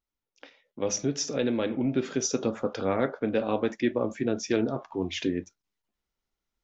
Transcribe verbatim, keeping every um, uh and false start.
Was nützt einem ein unbefristeter Vertrag, wenn der Arbeitgeber am finanziellen Abgrund steht?